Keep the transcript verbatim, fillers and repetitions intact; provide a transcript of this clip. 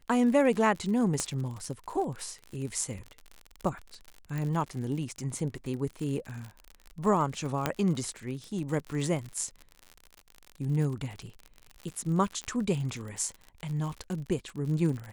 "I am very glad to know Mister Moss, of course," Eve said, "but I am not in the least in sympathy with the, uh, branch of our industry he represents. You know, Daddy, it's much too dangerous and not a bit remunerative."